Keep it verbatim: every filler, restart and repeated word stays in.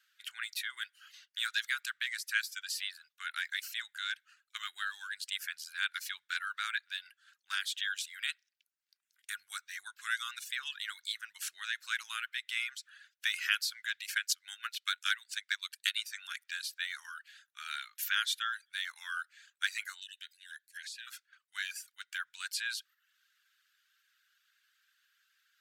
twenty-two, and you know they've got their biggest test of the season, but I, I feel good about where Oregon's defense is at. I feel better about it than last year's unit and what they were putting on the field. You know, even before they played a lot of big games, they had some good defensive moments, but I don't think they looked anything like this. They are uh, faster. They are, I think, a little bit more aggressive with with their blitzes.